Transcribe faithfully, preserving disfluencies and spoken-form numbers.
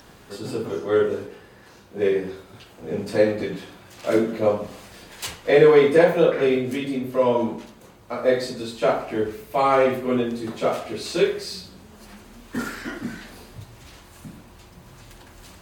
specific where the, the intended outcome. Anyway, definitely reading from Exodus chapter five going into chapter six.